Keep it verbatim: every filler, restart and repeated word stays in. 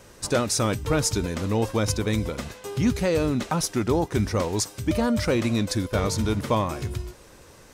Just outside Preston in the northwest of England, U K-owned Astra Door Controls began trading in two thousand five.